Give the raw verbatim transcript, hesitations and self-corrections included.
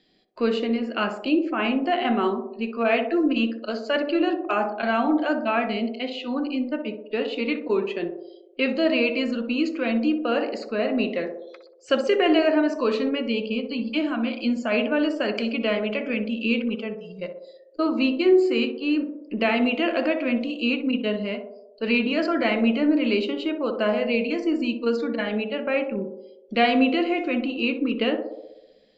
Question is asking find the amount required to make a circular path around a garden as shown in the picture shaded portion if the rate is rupees twenty per square meter. सबसे पहले अगर हम इस question में देखें तो ये हमें इनसाइड वाले सर्कल की डायमीटर अट्ठाईस मीटर दी है। तो वी कैन से कि डायमीटर अगर अट्ठाईस मीटर है तो रेडियस और डायमीटर में रिलेशनशिप होता है radius is equals to diameter by two. Diameter है अट्ठाईस मीटर